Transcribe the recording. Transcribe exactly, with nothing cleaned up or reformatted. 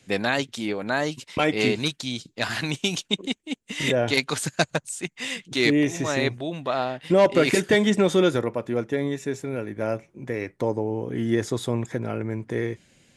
de Nike o Nike, eh, Mikey. Nike, ah, Nike, Ya. qué cosas así, que Sí, sí, Puma es sí. Bumba, No, pero eh, aquí el tianguis no solo es de ropa, tío. El tianguis es en realidad de todo y esos son generalmente